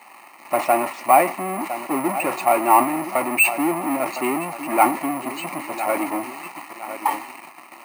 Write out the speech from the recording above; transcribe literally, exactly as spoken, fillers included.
Bei seiner zweiten Olympiateilnahme bei den Spielen in Athen gelang ihm die Titelverteidigung.